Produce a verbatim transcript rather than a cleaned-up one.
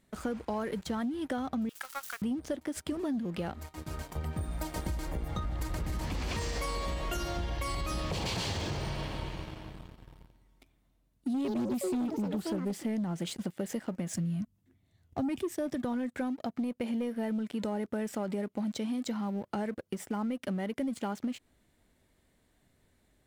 खब और जानिएगा अमेरिका का कदीम सर्कस क्यों बंद हो गया। ये बीबीसी उर्दू सर्विस है। नाज़िश ज़फ़र से खबरें सुनिए। अमेरिकी सदर डोनाल्ड ट्रंप अपने पहले गैर मुल्की दौरे पर सऊदी अरब पहुंचे हैं, जहां वो अरब इस्लामिक अमेरिकन इजलास में